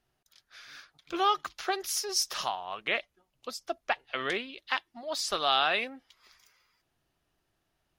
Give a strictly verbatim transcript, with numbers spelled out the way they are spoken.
Black Prince's target was the battery at Morsalines.